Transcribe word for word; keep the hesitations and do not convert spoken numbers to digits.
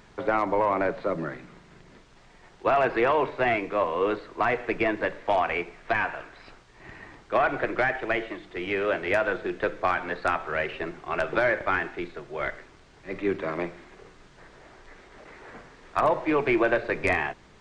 Down below on that submarine. Well, as the old saying goes, life begins at forty fathoms. Gordon, congratulations to you and the others who took part in this operation on a very fine piece of work. Thank you, Tommy. I hope you'll be with us again.